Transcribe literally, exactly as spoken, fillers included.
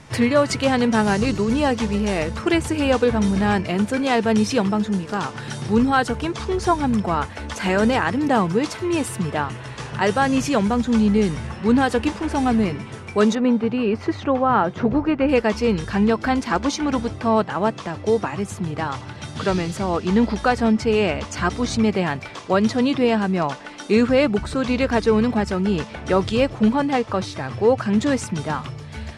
들려지게 하는 방안을 논의하기 위해 토레스 해협을 방문한 앤서니 알바니지 연방 총리가 문화적인 풍성함과 자연의 아름다움을 찬미했습니다. 알바니지 연방 총리는 문화적인 풍성함은 원주민들이 스스로와 조국에 대해 가진 강력한 자부심으로부터 나왔다고 말했습니다. 그러면서 이는 국가 전체의 자부심에 대한 원천이 돼야 하며 의회의 목소리를 가져오는 과정이 여기에 공헌할 것이라고 강조했습니다.